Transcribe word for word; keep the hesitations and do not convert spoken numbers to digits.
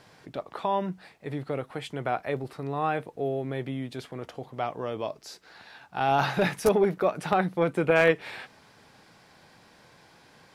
dot com if you've got a question about Ableton Live, or maybe you just want to talk about robots. Uh, that's all we've got time for today.